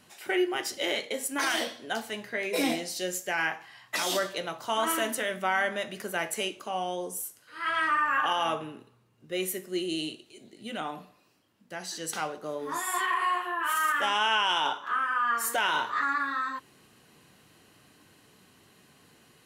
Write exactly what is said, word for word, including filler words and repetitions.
pretty much it. It's not nothing crazy. It's just that I work in a call center environment because I take calls. Um, basically, you know, that's just how it goes. Stop. Stop.